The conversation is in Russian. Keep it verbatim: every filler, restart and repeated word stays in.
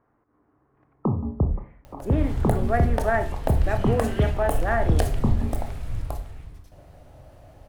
Вельску воевать с тобой я позарю.